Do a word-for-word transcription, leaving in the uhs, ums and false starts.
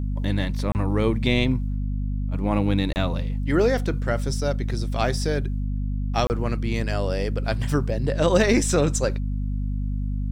and it's on a road game, I'd want to win in L A. You really have to preface that, because if I said I would want to be in L A, but I've never been to L A, so it's like,